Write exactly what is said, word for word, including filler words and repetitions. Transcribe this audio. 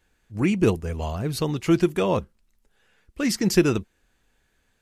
rebuild their lives on the truth of God. Please consider the